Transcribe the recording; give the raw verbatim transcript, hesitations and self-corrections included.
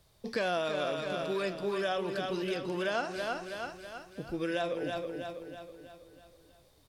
que, que puguem cobrar el que podria cobrar, ho cobrarà... Ho, ho,